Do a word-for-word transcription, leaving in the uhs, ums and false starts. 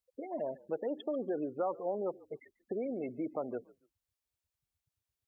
Yeah, but actually the result only of extremely deep understanding.